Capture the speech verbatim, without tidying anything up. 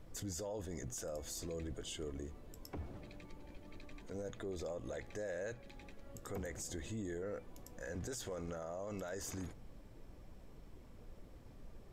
It's resolving itself slowly but surely. And that goes out like that, connects to here, and this one now nicely